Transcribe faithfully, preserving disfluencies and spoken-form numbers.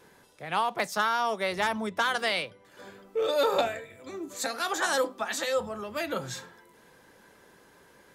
Que no, pesado, que ya es muy tarde. Uh, salgamos a dar un paseo, por lo menos.